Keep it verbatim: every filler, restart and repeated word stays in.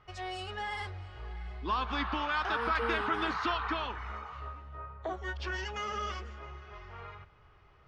Lovely ball out the back there from the Soko.